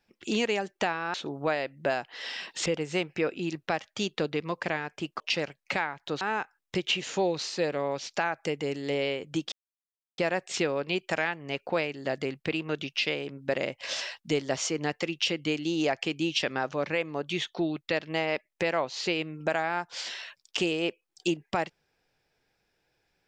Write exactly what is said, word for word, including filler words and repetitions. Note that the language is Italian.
In realtà sul web, se ad esempio il Partito Democratico ha cercato se ci fossero state delle dichiarazioni, tranne quella del primo dicembre della senatrice D'Elia che dice ma vorremmo discuterne, però sembra che il Partito